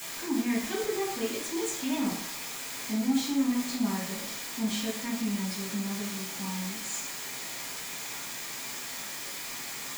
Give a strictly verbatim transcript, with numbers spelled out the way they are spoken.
Come here, come directly. It's Miss Gale. And then she went to Margaret and shook her hands with motherly fondness.